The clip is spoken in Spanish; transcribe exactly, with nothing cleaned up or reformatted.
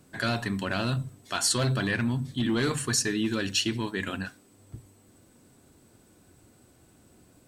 Cada temporada pasó al Palermo y luego fue cedido al Chievo Verona.